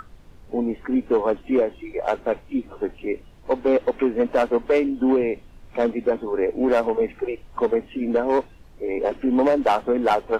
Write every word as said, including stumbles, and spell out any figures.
un iscritto qualsiasi al partito, perché ho, be- ho presentato ben due candidature, una come, iscritto, come sindaco eh, al primo mandato e l'altra